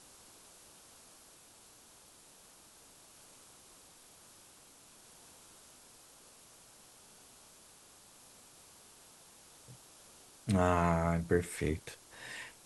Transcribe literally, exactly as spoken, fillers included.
Ah, perfeito.